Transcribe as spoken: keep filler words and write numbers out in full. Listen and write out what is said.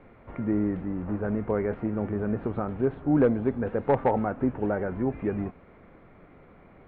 des, des, des années progressives, donc les années soixante-dix, où la musique n'était pas formatée pour la radio, puis il y a des